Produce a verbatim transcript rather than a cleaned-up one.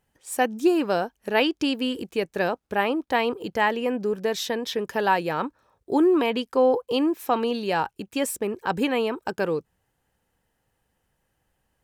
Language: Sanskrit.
सद्यैव रै टी.वी. इत्यत्र Prime time Italian Doordarshan शृङ्खलायां un medico in फमिल्या इत्यस्मिन् अभिनयम् अकरोत्।